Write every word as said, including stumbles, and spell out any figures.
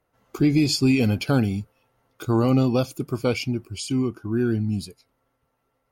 Previously an attorney, Corona left the profession to pursue a career in music.